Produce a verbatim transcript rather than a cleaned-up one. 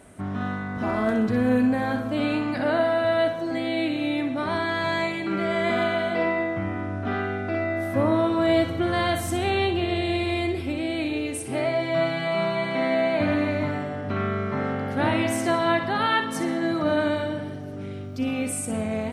Ponder nothing earthly minded, for with blessing in his hand, Christ our God to earth descended.